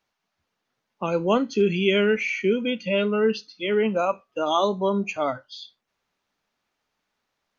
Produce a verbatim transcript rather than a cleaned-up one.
I want to hear Shuvi Taylor's Tearing Up the Album Charts.